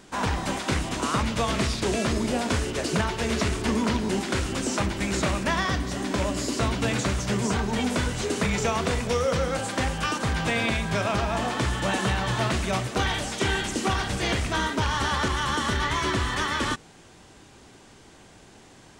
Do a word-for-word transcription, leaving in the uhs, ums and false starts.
I'm gonna show you there's nothing to prove. Something so natural, something so true. These are the words that I think of whenever your questions crosses my mind.